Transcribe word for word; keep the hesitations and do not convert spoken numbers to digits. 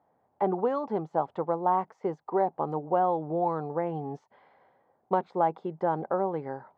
and willed himself to relax his grip on the well-worn reins, much like he'd done earlier